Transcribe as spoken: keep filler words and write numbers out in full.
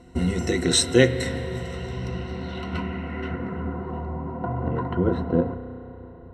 And you take a stick, and you twist it.